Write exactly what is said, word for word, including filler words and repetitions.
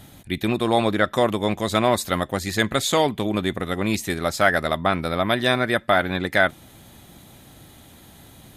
Ritenuto l'uomo di raccordo con Cosa Nostra ma quasi sempre assolto, uno dei protagonisti della saga della banda della Magliana riappare nelle carte